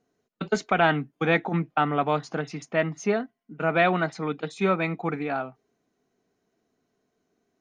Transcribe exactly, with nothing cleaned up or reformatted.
Tot esperant poder comptar amb la vostra assistència, rebeu una salutació ben cordial.